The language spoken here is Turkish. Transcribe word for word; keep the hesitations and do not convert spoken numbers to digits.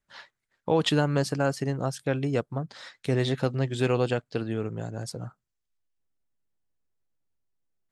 O açıdan mesela senin askerliği yapman gelecek adına güzel olacaktır diyorum yani ben sana.